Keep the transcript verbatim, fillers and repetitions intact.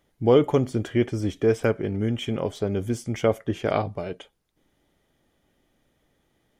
Moll konzentrierte sich deshalb in München auf seine wissenschaftliche Arbeit.